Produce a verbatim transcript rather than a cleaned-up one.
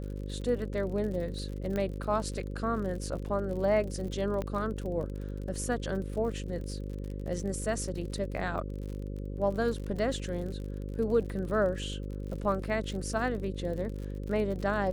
stood at their windows and made caustic comments upon the legs and general contour of such unfortunates as necessity took out, while those pedestrians who would converse, upon catching sight of each other, made a dive